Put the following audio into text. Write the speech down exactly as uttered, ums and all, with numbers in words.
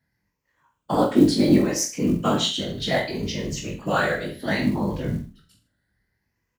All continuous combustion jet engines require a flame holder.